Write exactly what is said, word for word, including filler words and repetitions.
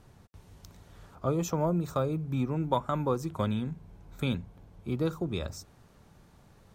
آیا شما میخواهید بیرون با هم بازی کنیم؟ فین: ایده خوبی است.